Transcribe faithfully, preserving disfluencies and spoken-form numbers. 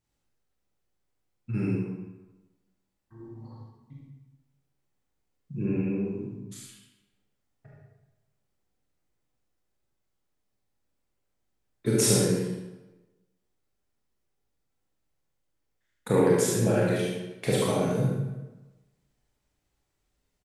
음, 음, 그치. 그러겠지. 만약에 계속 하면은.